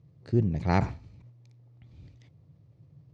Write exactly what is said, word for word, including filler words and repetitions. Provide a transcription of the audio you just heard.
ขึ้นนะครับ